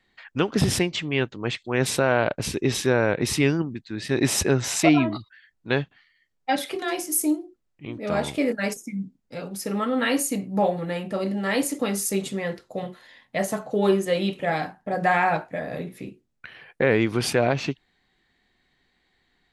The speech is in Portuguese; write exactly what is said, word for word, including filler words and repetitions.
Não com esse sentimento, mas com essa, essa, essa- esse âmbito, esse, esse anseio, né? Acho que nasce sim. Eu acho Então, que ele nasce, é, o ser humano nasce bom, né? Então ele nasce com esse sentimento, com essa coisa aí pra, pra dar, pra, enfim. é, e você acha